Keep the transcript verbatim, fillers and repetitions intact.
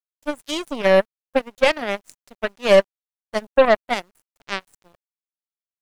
'Tis easier for the generous to forgive than for offence to ask it.